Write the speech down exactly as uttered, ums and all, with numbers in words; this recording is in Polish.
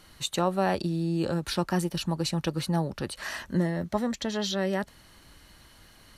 i przy okazji też mogę się czegoś nauczyć. Powiem szczerze, że ja